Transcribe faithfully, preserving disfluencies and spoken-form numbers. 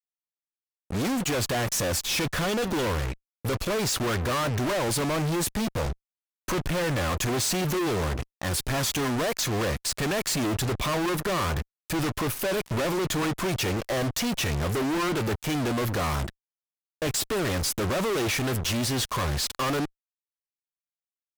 You've just accessed Shekinah Glory, the place where God dwells among His people. Prepare now to receive the Lord as Pastor Rex Ricks connects you to the power of God through the prophetic revelatory preaching and teaching of the Word of the Kingdom of God. Experience the revelation of Jesus Christ on a